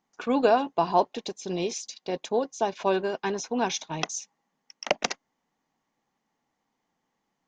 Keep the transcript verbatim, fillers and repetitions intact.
Kruger behauptete zunächst, der Tod sei Folge eines Hungerstreiks.